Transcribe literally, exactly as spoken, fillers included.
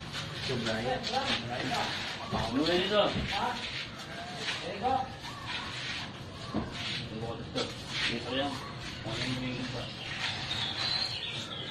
Coba ya. Mau ini tuh. Ini tuh. Ini tuh yang mau ini.